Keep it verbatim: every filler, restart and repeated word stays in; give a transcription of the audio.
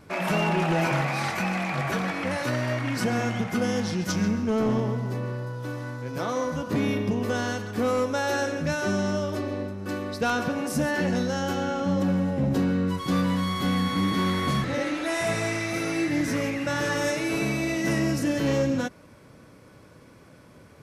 He's had the pleasure to know, and all the people that come and go stop and say hello. Hey, ladies in my ears and in my